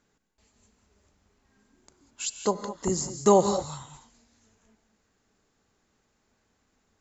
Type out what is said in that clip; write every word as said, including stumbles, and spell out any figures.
чтоб ты сдохла